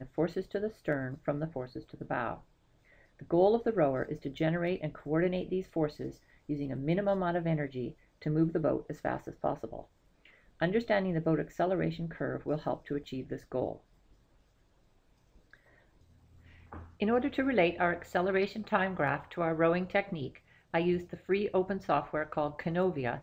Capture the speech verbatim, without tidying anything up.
the forces to the stern from the forces to the bow. The goal of the rower is to generate and coordinate these forces using a minimum amount of energy to move the boat as fast as possible. Understanding the boat acceleration curve will help to achieve this goal. In order to relate our acceleration time graph to our rowing technique, I used the free open software called Canovia